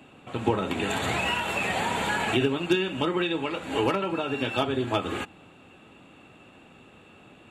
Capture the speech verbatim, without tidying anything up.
போடாதீங்க. இது வந்து மறுபடியும் வளரக்கூடாதுங்க. காவேரி மாதிரி